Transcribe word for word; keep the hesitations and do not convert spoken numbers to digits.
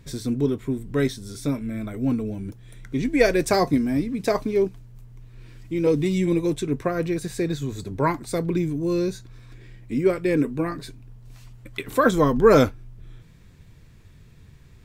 to some bulletproof bracelets or something, man, like Wonder Woman. Cause you be out there talking, man. You be talking your, you know, then you want to go to the projects. They say this was the Bronx, I believe it was. And you out there in the Bronx. First of all, bruh,